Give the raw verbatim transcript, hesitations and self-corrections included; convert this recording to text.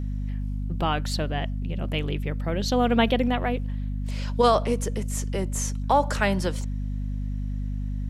bugs so that, you know, they leave your produce alone. Am I getting that right? Well, it's it's it's all kinds of